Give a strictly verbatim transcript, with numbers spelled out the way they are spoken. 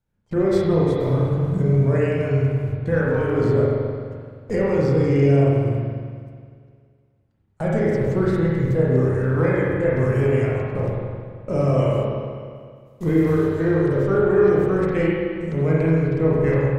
Through a snowstorm and rain and terrible. It was a, it was the, um, I think it's the first week in February, or right in February anyhow. So, uh, we were, we were the first, we were the first eight that went into Tokyo.